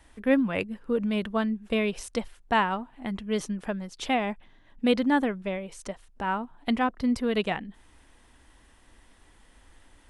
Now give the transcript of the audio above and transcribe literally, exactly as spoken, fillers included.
Grimwig, who had made one very stiff bow and risen from his chair, made another very stiff bow and dropped into it again.